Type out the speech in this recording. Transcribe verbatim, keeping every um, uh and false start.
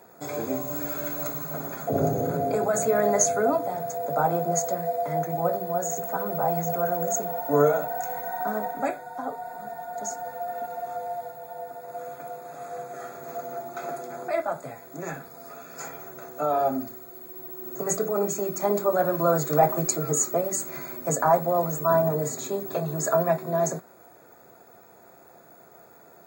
It was here in this room that the body of Mister Andrew Morden was found by his daughter Lizzie. Where at? Uh, right about, just... right about there. Yeah. Um... Mister Bourne received ten to eleven blows directly to his face. His eyeball was lying on his cheek, and he was unrecognizable.